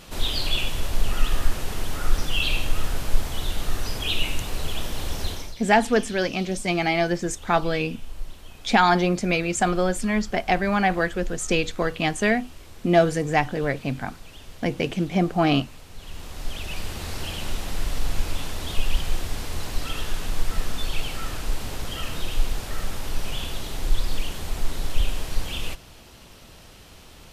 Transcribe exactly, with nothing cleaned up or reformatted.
Because that's what's really interesting, and I know this is probably challenging to maybe some of the listeners, but everyone I've worked with with stage four cancer knows exactly where it came from. Like they can pinpoint.